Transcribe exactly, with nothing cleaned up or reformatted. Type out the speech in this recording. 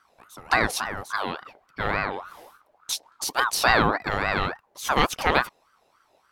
So that's kind of